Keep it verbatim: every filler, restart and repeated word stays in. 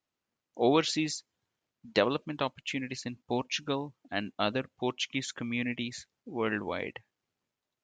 Overseas development opportunities in Portugal and other Portuguese communities worldwide.